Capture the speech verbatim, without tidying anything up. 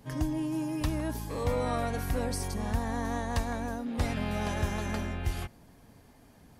clear for the first time in a while.